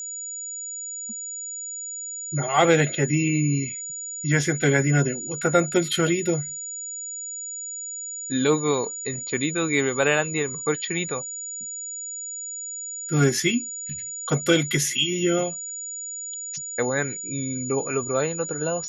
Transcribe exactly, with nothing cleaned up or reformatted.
No, pero es que a ti, yo siento que a ti no te gusta tanto el chorito. Loco, el chorito que prepara el Andy es el mejor chorito. ¿Tú decís? Con todo el quesillo. Eh, weón, lo, lo probáis en otros lados